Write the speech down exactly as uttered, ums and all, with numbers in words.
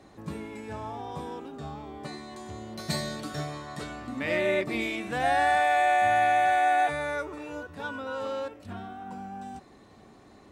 Me all alone. Maybe there